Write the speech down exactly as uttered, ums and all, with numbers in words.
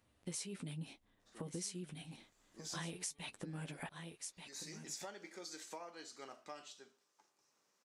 This evening, for this evening, yes, I expect the murderer. I expect you see, the murderer. It's funny because the father is gonna punch the